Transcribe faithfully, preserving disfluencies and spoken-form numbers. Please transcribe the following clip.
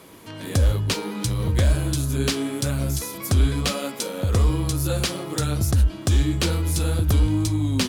Я помню каждый раз, цвела та роза в раз в диком саду.